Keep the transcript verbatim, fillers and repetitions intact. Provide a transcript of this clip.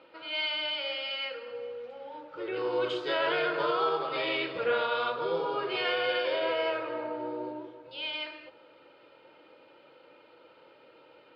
Ключ церковний праву віру.